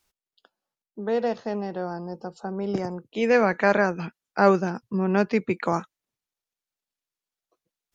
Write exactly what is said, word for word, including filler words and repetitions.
Bere generoan eta familian kide bakarra da, hau da, monotipikoa.